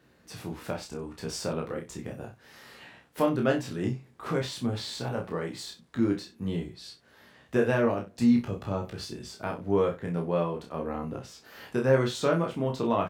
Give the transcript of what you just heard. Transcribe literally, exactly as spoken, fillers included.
to Full Festival to celebrate together. Fundamentally, Christmas celebrates good news, that there are deeper purposes at work in the world around us, that there is so much more to life